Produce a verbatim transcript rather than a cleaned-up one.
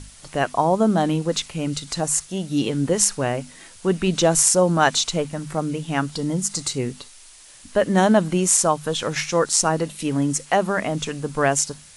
that all the money which came to Tuskegee in this way would be just so much taken from the Hampton Institute. But none of these selfish or short-sighted feelings ever entered the breast of